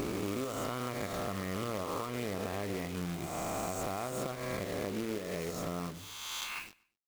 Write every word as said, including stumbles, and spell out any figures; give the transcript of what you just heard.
kuzuiliwa sana katika maeneo ya pwani ya bahari ya Hindi, hasa katika jiji la Dar es Salaam.